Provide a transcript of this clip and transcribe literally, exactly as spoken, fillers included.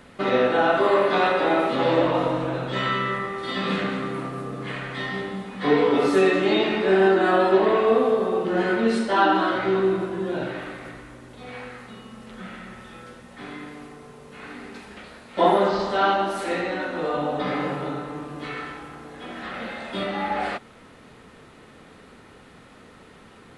Queda boca pra fora, ou você me engana ou não está madura. Onde está você agora?